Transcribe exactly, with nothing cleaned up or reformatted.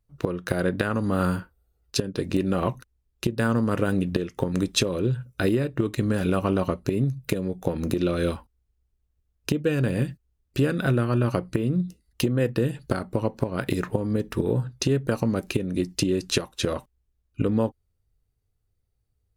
pol kare dano ma centegi nok ki dano ma rangi del komgi col aya dwogi me aloka loka piny kemo komgi loyo. Ki bene pien aloka loka piny ki mede pa poka poka i rwom me two tye peko ma kingi tye cok cok lumok